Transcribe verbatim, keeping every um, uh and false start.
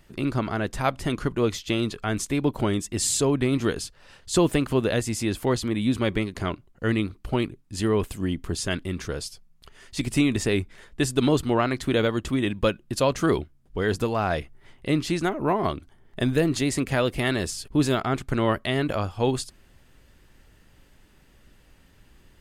income on a top ten crypto exchange on stablecoins is so dangerous. So thankful the S E C is forcing me to use my bank account, earning zero point zero three percent interest. She continued to say, this is the most moronic tweet I've ever tweeted, but it's all true. Where's the lie? And she's not wrong. And then Jason Calacanis, who's an entrepreneur and a host